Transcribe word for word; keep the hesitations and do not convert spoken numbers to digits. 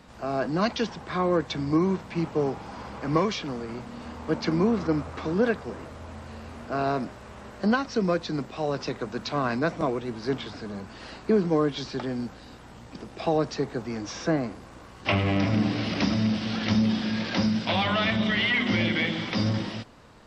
Uh, not just the power to move people emotionally, but to move them politically. Um, and not so much in the politic of the time. That's not what he was interested in. He was more interested in the politic of the insane. All right for you, baby.